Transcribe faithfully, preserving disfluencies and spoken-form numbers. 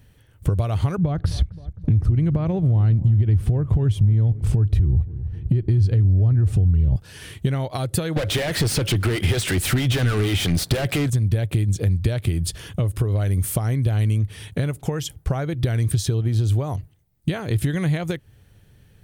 For about a hundred bucks, including a bottle of wine, you get a four-course meal for two. It is a wonderful meal. You know, I'll tell you what, Jack's has such a great history, three generations, decades and decades and decades of providing fine dining and, of course, private dining facilities as well. Yeah, if you're going to have that